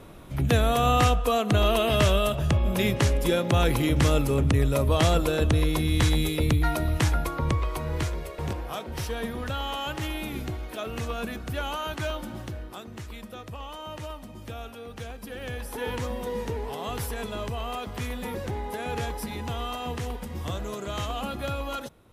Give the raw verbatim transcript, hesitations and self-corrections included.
జ్ఞాపన నిత్య మహిమలో నిలవాలని అక్షయుడాని కల్వరి త్యాగం అంకిత భావం కలుగజేసెను. ఆశల వాకిలి తెరచినావు అనురాగ